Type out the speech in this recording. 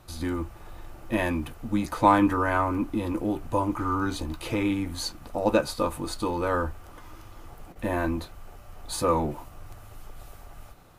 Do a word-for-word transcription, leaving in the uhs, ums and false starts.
do. And we climbed around in old bunkers and caves. All that stuff was still there. And so